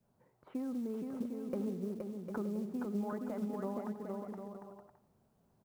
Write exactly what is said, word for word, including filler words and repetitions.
to make a community more tangible.